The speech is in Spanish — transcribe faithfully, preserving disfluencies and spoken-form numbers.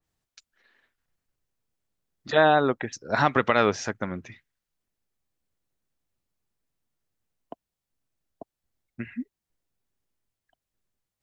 Ya lo que... es- Ajá, preparados, exactamente. Ujú.